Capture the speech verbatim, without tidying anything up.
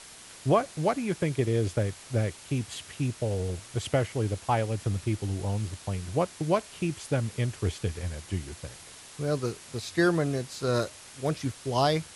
What what do you think it is that that keeps people, especially the pilots and the people who owns the plane, what what keeps them interested in it, do you think? Well, the, the steerman, it's uh, once you fly